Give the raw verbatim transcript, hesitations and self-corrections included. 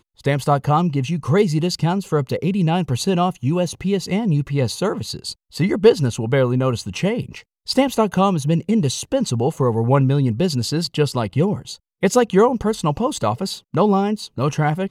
Stamps dot com gives you crazy discounts for up to eighty-nine percent off U S P S and U P S services, so your business will barely notice the change. Stamps dot com has been indispensable for over one million businesses just like yours. It's like your own personal post office. No lines, no traffic,